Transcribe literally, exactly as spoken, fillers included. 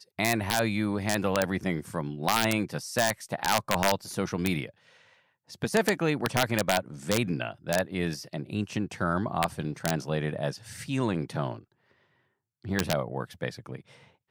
and how you handle everything from lying to sex to alcohol to social media. Specifically, we're talking about Vedana. That is an ancient term often translated as feeling tone. Here's how it works, basically.